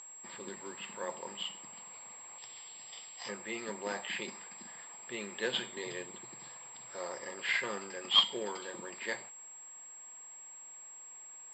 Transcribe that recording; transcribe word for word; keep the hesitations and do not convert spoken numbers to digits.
for the group's problems. And being a black sheep, being designated uh, and shunned and scorned and rejected